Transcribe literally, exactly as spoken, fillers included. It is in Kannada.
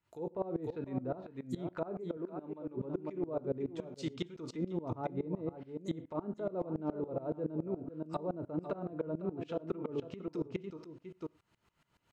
ಕೋಪಾವೇಶದಿಂದ ಈ ಕಾಗೆಗಳು ನಮ್ಮನ್ನು ಬದುಕಿರುವಾಗಲೇ ಚುಚ್ಚಿ ಕಿತ್ತು ತಿನ್ನುವ ಹಾಗೇನೆ ಈ ಪಾಂಚಾಲವನ್ನಾಳುವ ರಾಜನನ್ನು ಅವನ ಸಂತಾನಗಳನ್ನು ಶತ್ರುಗಳು ಕಿತ್ತು ಕಿತ್ತು ಕಿತ್ತು